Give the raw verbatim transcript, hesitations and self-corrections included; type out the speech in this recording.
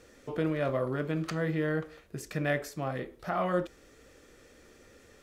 Open, we have our ribbon right here. This connects my power.